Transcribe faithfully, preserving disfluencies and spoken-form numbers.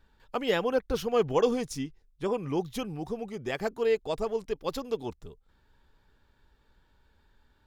আমি এমন একটা সময়ে বড় হয়েছি যখন লোকজন মুখোমুখি দেখা করে কথা বলতে পছন্দ করত।